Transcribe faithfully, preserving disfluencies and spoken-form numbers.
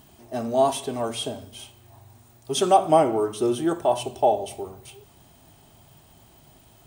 and lost in our sins. Those are not my words. Those are your Apostle Paul's words.